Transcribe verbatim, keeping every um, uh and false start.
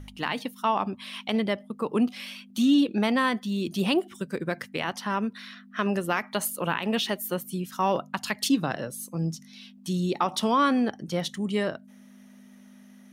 die gleiche Frau am Ende der Brücke. Und die Männer, die die Henkbrücke überquert haben, haben gesagt, dass oder eingeschätzt, dass die Frau attraktiver ist. Und die Autoren der Studie